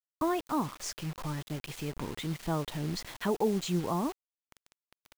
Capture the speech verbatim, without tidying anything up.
"I ask," inquired Lady Theobald in fell tones, "how old you are?"